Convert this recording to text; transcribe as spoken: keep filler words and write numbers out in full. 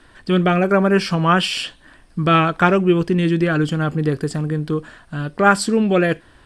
যেমন বাংলা গ্রামারের সমাস বা কারক বিভক্তি নিয়ে যদি আলোচনা আপনি দেখতে চান, কিন্তু ক্লাসরুম বলে